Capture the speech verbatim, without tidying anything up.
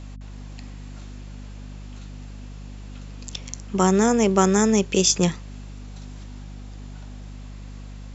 бананы бананы песня